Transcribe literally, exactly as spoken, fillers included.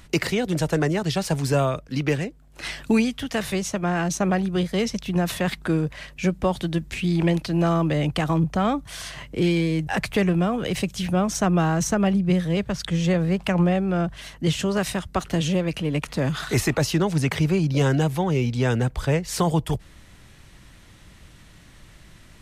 Écrire, d'une certaine manière, déjà, ça vous a libéré ? Oui, tout à fait, ça m'a, ça m'a libérée. C'est une affaire que je porte depuis maintenant ben, quarante ans. Et actuellement, effectivement, ça m'a, ça m'a libérée parce que j'avais quand même des choses à faire partager avec les lecteurs. Et c'est passionnant, vous écrivez, il y a un avant et il y a un après, sans retour